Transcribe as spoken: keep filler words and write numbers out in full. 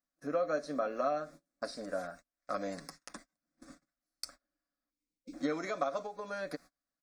들어가지 말라 하시니라. 아멘. 예, 우리가 마가복음을